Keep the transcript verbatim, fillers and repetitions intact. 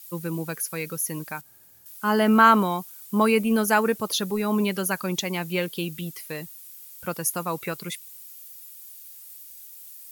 wymówek swojego synka. Ale mamo, moje dinozaury potrzebują mnie do zakończenia wielkiej bitwy, protestował Piotruś.